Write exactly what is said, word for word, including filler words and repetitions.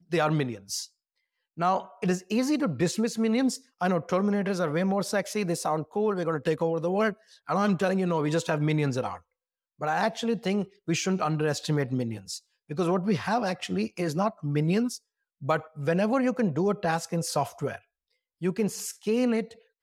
they are minions. Now, it is easy to dismiss minions. I know Terminators are way more sexy. They sound cool. We're going to take over the world. And I'm telling you, no, we just have minions around. But I actually think we shouldn't underestimate minions, because what we have actually is not minions, but whenever you can do a task in software, you can scale it